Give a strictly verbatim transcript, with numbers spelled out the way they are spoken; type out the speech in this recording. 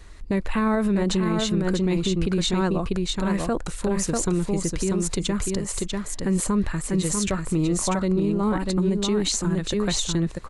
No power of imagination, no power of imagination could make me pity Shylock, pity Shylock, but I felt the force of some of his appeals to justice, to justice, and some passages and some struck passages me in quite a new light on the Jewish side of the question.